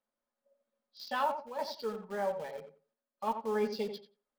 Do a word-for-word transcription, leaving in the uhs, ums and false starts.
Southwestern Railway operates a